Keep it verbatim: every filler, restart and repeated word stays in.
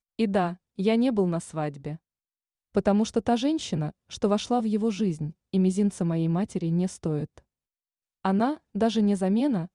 И да, я не был на свадьбе. Потому что та женщина, что вошла в его жизнь, и мизинца моей матери не стоит. Она даже не замена,